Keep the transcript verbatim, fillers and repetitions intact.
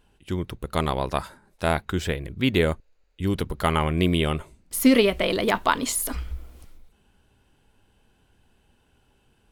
YouTube-kanavalta tämä kyseinen video. YouTube-kanavan nimi on Syrjäteillä Japanissa.